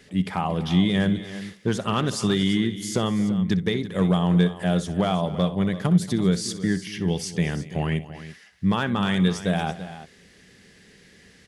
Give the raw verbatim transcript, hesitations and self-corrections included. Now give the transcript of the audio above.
ecology, and there's honestly some debate around it as well. But when it comes to a spiritual standpoint, my mind is that